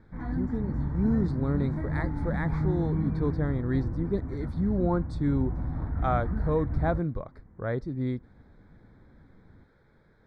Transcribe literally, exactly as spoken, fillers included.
You can use learning for act for actual utilitarian reasons. You can, if you want to uh, code Kevin Book, right? The